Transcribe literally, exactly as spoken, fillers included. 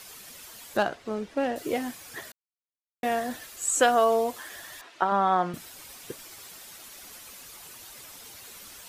That was it, yeah. Yeah. So, um...